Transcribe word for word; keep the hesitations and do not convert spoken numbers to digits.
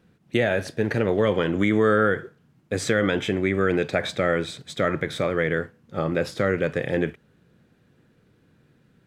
Yeah, it's been kind of a whirlwind. We were, as Sarah mentioned, we were in the Techstars Startup Accelerator um, that started at the end of